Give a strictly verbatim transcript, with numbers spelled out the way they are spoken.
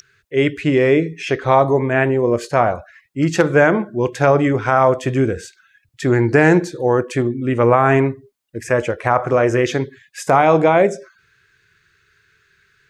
A P A Chicago Manual of Style. Each of them will tell you how to do this. To indent or to leave a line, et cetera. Capitalization. Style guides